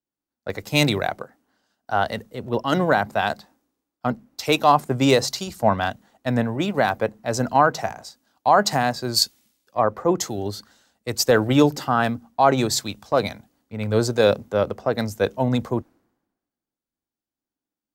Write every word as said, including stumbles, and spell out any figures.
like a candy wrapper. Uh, it, it will unwrap that, un take off the V S T format, and then rewrap it as an R T A S. R T A S is our Pro Tools. It's their real-time audio suite plugin, meaning those are the, the, the plugins that only Pro